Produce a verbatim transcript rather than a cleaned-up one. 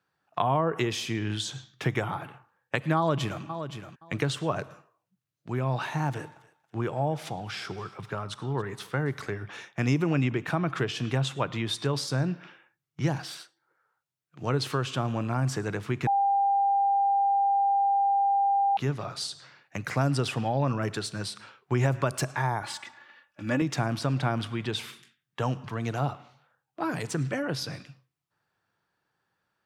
our issues to God, acknowledging them. And guess what? We all have it. We all fall short of God's glory. It's very clear. And even when you become a Christian, guess what? Do you still sin? Yes. What does First John one nine say? That if we can give us and cleanse us from all unrighteousness, we have but to ask. And many times, sometimes we just don't bring it up. Why? It's embarrassing.